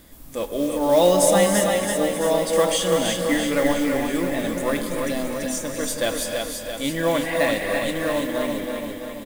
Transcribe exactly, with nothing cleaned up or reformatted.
the overall assignment, the overall instruction, like here's what I want you to do, and then breaking it down into simpler steps in your own head, or in your own language.